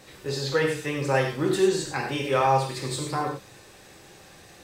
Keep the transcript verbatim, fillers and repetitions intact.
This is great for things like routers and D V Rs, which can sometimes